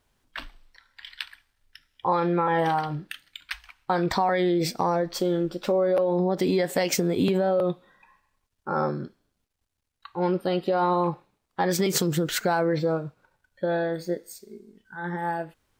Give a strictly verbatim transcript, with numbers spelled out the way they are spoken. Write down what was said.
on my um, on Tari's auto-tune tutorial with the E F X and the Evo. Um, I want to thank y'all. I just need some subscribers though, because it's I have